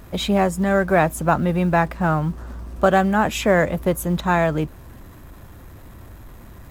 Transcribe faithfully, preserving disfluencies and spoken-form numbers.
She has no regrets about moving back home, but I'm not sure if it's entirely